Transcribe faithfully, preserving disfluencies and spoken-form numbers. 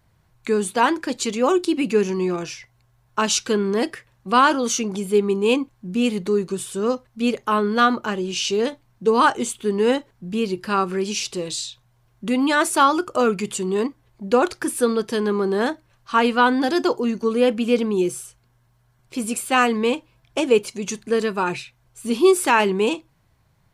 gözden kaçırıyor gibi görünüyor. Aşkınlık, varoluşun gizeminin bir duygusu, bir anlam arayışı, doğaüstünü bir kavrayıştır. Dünya Sağlık Örgütü'nün dört kısımlı tanımını hayvanlara da uygulayabilir miyiz? Fiziksel mi? Evet, vücutları var. Zihinsel mi?